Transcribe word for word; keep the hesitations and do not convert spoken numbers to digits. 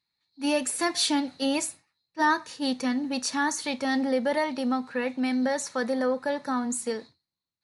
The exception is Cleckheaton, which has returned Liberal Democrat members for the local council.